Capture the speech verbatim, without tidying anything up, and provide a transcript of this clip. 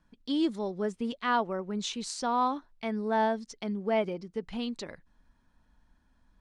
Evil was the hour when she saw and loved and wedded the painter.